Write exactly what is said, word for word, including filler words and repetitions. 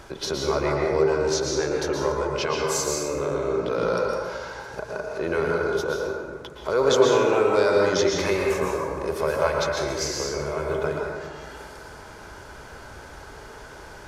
to Muddy Waters and then to Robert Johnson, and uh, uh, you know, uh, I always wanted to know where music came from if I liked it.